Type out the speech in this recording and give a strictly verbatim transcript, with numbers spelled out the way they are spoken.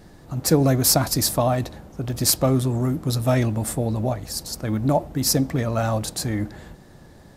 until they were satisfied that a disposal route was available for the wastes. They would not be simply allowed to